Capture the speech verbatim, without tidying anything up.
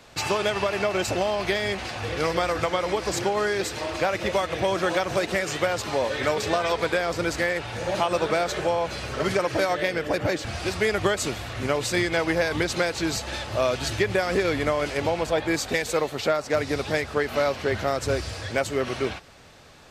Just letting everybody know that it's a long game. You know, no matter no matter what the score is, got to keep our composure and got to play Kansas basketball. You know, it's a lot of up and downs in this game, high-level basketball, and we got to play our game and play patient. Just being aggressive. You know, seeing that we had mismatches, uh, just getting downhill. You know, in, in moments like this, can't settle for shots. Got to get in the paint, create fouls, create contact, and that's what we're able to do.